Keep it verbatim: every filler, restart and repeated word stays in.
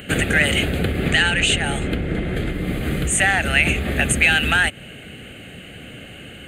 With the grid, the outer shell. Sadly, that's beyond my...